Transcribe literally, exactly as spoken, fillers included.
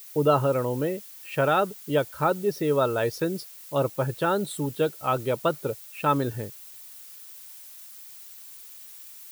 उदाहरणों में शराब या खाद्य सेवा लाइसेंस और पहचान सूचक आज्ञापत्र शामिल हैं।